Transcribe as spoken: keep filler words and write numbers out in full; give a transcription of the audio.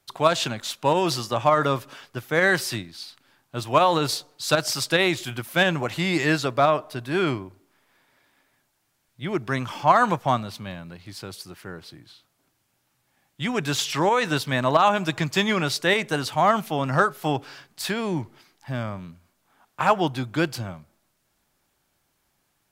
This question exposes the heart of the Pharisees, as well as sets the stage to defend what he is about to do. You would bring harm upon this man, that he says to the Pharisees. You would destroy this man, allow him to continue in a state that is harmful and hurtful to him. I will do good to him.